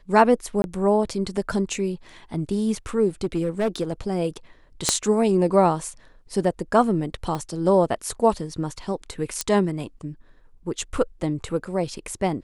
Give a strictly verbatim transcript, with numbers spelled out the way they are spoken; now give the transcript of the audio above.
Rabbits were brought into the country, and these proved to be a regular plague, destroying the grass, so that the government passed a law that squatters must help to exterminate them, which put them to a great expense.